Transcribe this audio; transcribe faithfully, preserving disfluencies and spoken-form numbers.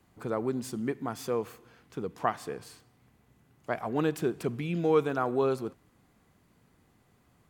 because I wouldn't submit myself to the process. Right? I wanted to, to be more than I was with.